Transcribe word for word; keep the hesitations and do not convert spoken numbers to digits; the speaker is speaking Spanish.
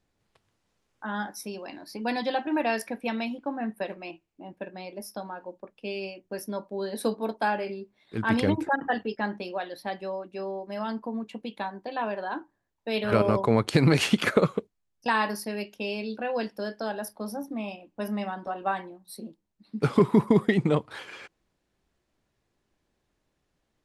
Ah, sí, bueno, sí. Bueno, yo la primera vez que fui a México me enfermé, me enfermé del estómago porque pues no pude soportar el... El A mí me picante. encanta el picante igual, o sea, yo, yo me banco mucho picante, la verdad, Pero no pero como aquí en México. claro, se ve que el revuelto de todas las cosas me, pues me mandó al baño, sí. Uy, no.